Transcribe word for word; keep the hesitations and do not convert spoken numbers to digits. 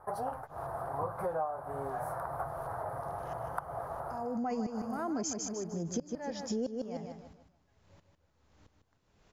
А у моей мамы сегодня день рождения.